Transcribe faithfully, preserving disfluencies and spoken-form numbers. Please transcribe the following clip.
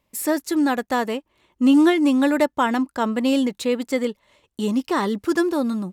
റിസർച്ചും നടത്താതെ നിങ്ങൾ നിങ്ങളുടെ പണം കമ്പനിയിൽ നിക്ഷേപിച്ചതിൽ എനിക്ക് അത്ഭുതം തോന്നുന്നു.